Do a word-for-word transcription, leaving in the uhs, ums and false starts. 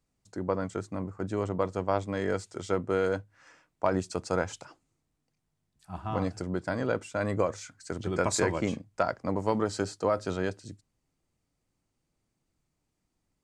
Z tych badań często nam wychodziło, że bardzo ważne jest, żeby palić to, co reszta. Aha. Bo nie chcesz być ani lepszy, ani gorszy. Chcesz żeby być tacy jak inni. Tak, no bo wyobraź sobie sytuację, że jesteś